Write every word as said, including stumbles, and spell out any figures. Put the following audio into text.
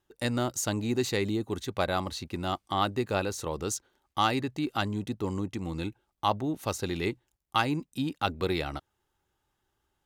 എന്ന സംഗീതശൈലിയെക്കുറിച്ച് പരാമർശിക്കുന്ന ആദ്യകാല സ്രോതസ്സ് ആയിരത്തി അഞ്ഞൂറ്റി തൊണ്ണൂറ്റിമൂന്നിൽ അബു ഫസലിലെ ഐൻ ഇ അക്ബറിയാണ്.